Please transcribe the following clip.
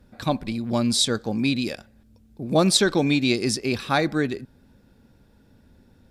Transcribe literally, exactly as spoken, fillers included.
company, One Circle Media. One Circle Media is a hybrid